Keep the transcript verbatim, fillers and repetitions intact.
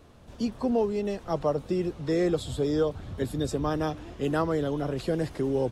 ¿Y cómo viene a partir de lo sucedido el fin de semana en AMBA y en algunas regiones que hubo